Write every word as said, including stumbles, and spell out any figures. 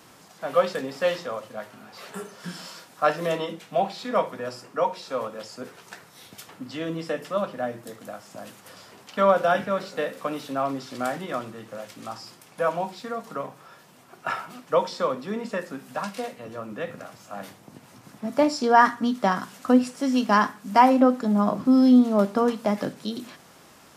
ご一緒に聖書を開きましょう。はじめに黙示録です。ろく章です。じゅうに節を開いてください。今日は代表して小西直美姉妹に読んでいただきます。では黙示録のろく章じゅうに節だけ読んでください。私は見た子羊が第六の封印を解いたとき、